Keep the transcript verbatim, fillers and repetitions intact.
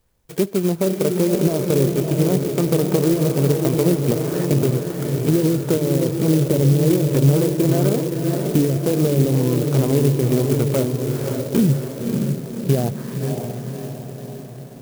Esto es mejor para que no, pero porque si no haces tanto recorrido no tendrás tanto vehículo. Entonces, yo busco un intermedio entre no lesionarme y hacerlo lo, con la mayor intensidad que se pueda. Ya.